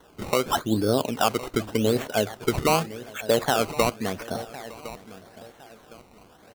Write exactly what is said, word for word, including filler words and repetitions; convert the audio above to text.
Volksschule und arbeitete zunächst als Tischler, später als Dorfmeister.